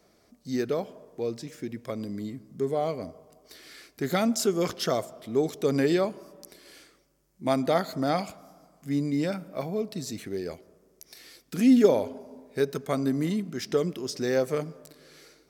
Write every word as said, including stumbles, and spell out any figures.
Jedoch wollte sich für die Pandemie bewahren. Die ganze Wirtschaft lag da näher. Man dachte mehr, wie nie erholt die sich wieder. Drei Jahre hätte die Pandemie bestimmt aus Leben